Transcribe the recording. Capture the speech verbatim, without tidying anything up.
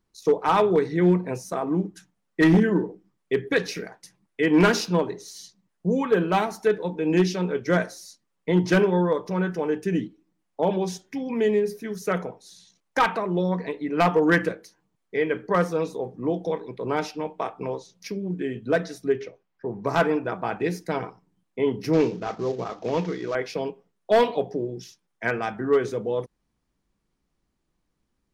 So I will hail and salute a hero, a patriot, a nationalist, who the last State of the Nation address in January of twenty twenty-three, almost two minutes, few seconds, cataloged and elaborated in the presence of local international partners through the legislature, providing that by this time in June, that we are going to election unopposed and Liberia is about